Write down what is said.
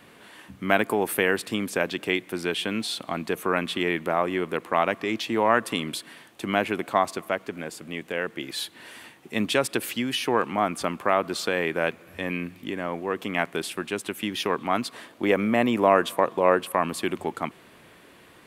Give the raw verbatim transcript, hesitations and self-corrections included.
Medical affairs teams educate physicians on differentiated value of their product. H E O R teams to measure the cost effectiveness of new therapies. In just a few short months, I'm proud to say that in you know working at this for just a few short months, we have many large large pharmaceutical companies